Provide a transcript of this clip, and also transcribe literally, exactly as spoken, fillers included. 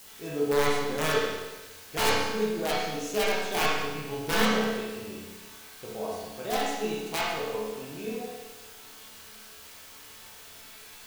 in the Boston area. Guys, we do actually set up shop for people who don't have to commute to Boston. But as we talk about folks, when you